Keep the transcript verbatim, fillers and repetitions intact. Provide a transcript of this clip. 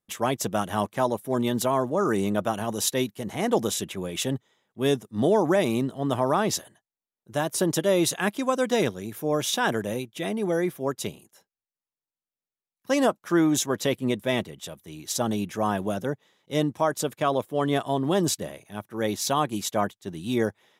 writes about how Californians are worrying about how the state can handle the situation with more rain on the horizon. That's in today's AccuWeather Daily for Saturday, January fourteenth. Cleanup crews were taking advantage of the sunny, dry weather in parts of California on Wednesday after a soggy start to the year